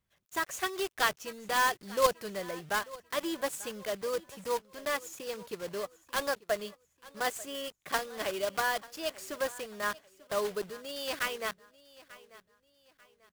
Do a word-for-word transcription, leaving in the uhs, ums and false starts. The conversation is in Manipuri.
ꯆꯥꯛꯁꯪꯒꯤ ꯀꯥꯆꯤꯟꯗ ꯂꯣꯠꯇꯨꯅ ꯂꯩꯕ ꯑꯔꯤꯕ ꯁꯤꯡꯛ ꯑꯗꯨ ꯊꯤꯗꯣꯛꯇꯨꯅ ꯁꯦꯝꯈꯤꯕꯗꯨ ꯑꯉꯛꯄꯅꯤ꯫ ꯃꯁꯤ ꯈꯪ ꯍꯩꯔꯕ ꯆꯦꯛ ꯁꯨꯕꯁꯤꯡꯅ ꯇꯧꯕꯗꯨꯅꯤ ꯍꯥꯏꯅ